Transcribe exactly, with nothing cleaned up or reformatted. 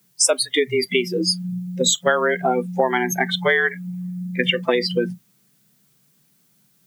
substitute these pieces. The square root of four minus x squared gets replaced with